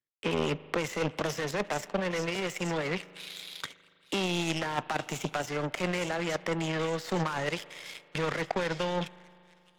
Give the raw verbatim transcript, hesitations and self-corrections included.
eh, pues el proceso de paz con el eme diecinueve y la participación que en él había tenido su madre. Yo recuerdo